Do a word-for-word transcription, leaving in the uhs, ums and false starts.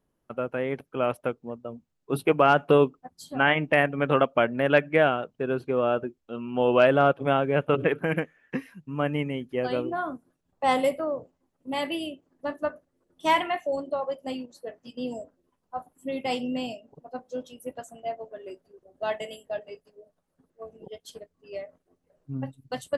आता था eighth class तक मतलब। उसके बाद तो अच्छा। नाइन टेंथ में थोड़ा पढ़ने लग गया, फिर उसके बाद मोबाइल हाथ में आ गया तो फिर मन ही नहीं किया वही कभी। ना। पहले तो मैं भी मतलब, खैर मैं फोन तो अब इतना यूज करती नहीं हूँ। अब फ्री टाइम में मतलब जो चीजें पसंद है वो कर लेती हूँ, गार्डनिंग कर लेती हूँ, वो भी मुझे अच्छी लगती है। हम्म। बच- बचपन